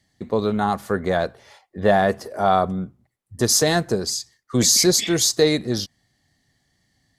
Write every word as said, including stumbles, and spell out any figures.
people to not forget that um, DeSantis, whose sister state is